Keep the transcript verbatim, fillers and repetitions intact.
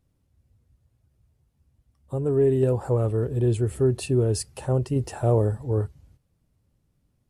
On the radio, however, it is referred to as "County Tower" or